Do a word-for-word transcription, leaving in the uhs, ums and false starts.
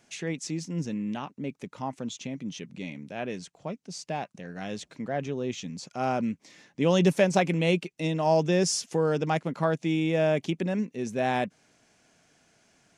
straight seasons and not make the conference championship game. That is quite the stat there, guys. Congratulations. Um, the only defense I can make in all this for the Mike McCarthy uh, keeping him is that